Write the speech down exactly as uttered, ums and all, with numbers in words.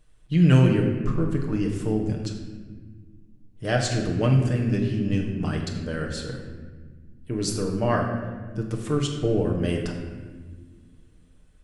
You know you're perfectly effulgent. He asked her the one thing that he knew might embarrass her. It was the remark that the first bore made.